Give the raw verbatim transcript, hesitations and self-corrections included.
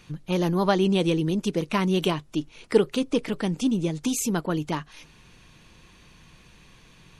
È la nuova linea di alimenti per cani e gatti, crocchette e croccantini di altissima qualità.